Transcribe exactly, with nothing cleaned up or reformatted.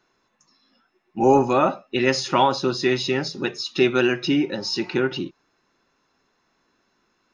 Moreover, it has strong associations with stability and security.